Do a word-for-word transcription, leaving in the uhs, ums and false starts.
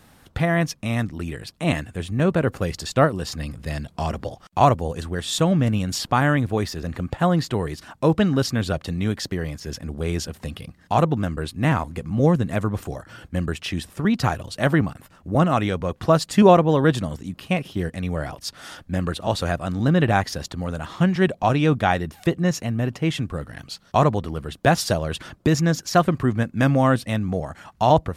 parents and leaders. And there's no better place to start listening than Audible. Audible is where so many inspiring voices and compelling stories open listeners up to new experiences and ways of thinking. Audible members now get more than ever before. Members choose three titles every month, one audiobook plus two Audible originals that you can't hear anywhere else. Members also have unlimited access to more than one hundred audio-guided fitness and meditation programs. Audible delivers bestsellers, business, self-improvement, memoirs, and more, all